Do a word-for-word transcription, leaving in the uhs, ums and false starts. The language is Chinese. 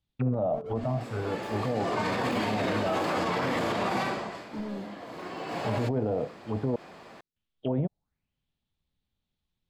真的，我当时我跟我朋友，我们俩朋友，嗯，我就为了，我就我因为